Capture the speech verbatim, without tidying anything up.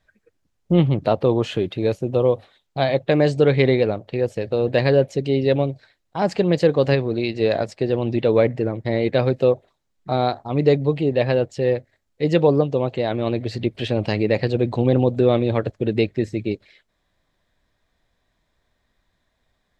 হম হম, তা তো অবশ্যই। ঠিক আছে, ধরো আহ, একটা ম্যাচ ধরো হেরে গেলাম, ঠিক আছে, তো দেখা যাচ্ছে কি যেমন আজকের ম্যাচের কথাই বলি, যে আজকে যেমন দুইটা ওয়াইড দিলাম, হ্যাঁ এটা হয়তো আহ, আমি দেখবো কি দেখা যাচ্ছে, এই যে বললাম তোমাকে আমি অনেক বেশি ডিপ্রেশনে থাকি, দেখা যাবে ঘুমের মধ্যেও আমি হঠাৎ করে দেখতেছি কি